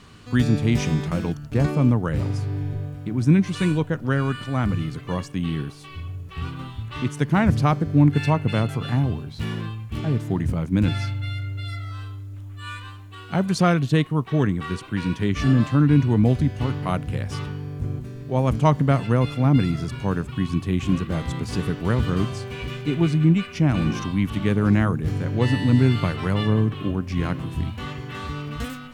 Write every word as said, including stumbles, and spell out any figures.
presentation titled Death on the Rails. It was an interesting look at railroad calamities across the years. It's the kind of topic one could talk about for hours. I had forty-five minutes. I've decided to take a recording of this presentation and turn it into a multi-part podcast. While I've talked about rail calamities as part of presentations about specific railroads, it was a unique challenge to weave together a narrative that wasn't limited by railroad or geography.